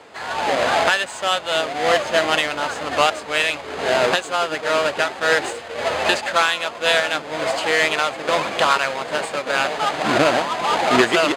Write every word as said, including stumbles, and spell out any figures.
I just saw the award ceremony when I was on the bus waiting. I saw the girl that got first just crying up there and everyone was cheering and I was like, oh my god, I want that so bad. you're, so,